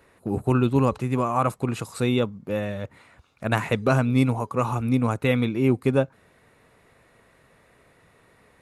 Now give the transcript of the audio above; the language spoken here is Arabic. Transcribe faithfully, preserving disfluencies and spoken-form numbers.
وكل دول هبتدي بقى اعرف كل شخصيه ب... آه، انا هحبها منين وهكرهها منين وهتعمل ايه وكده.